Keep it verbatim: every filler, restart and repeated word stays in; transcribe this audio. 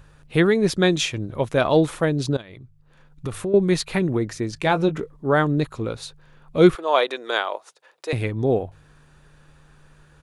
Hearing this mention of their old friend's name, the four Miss Kenwigses gathered round Nicholas, open-eyed and mouthed, to hear more.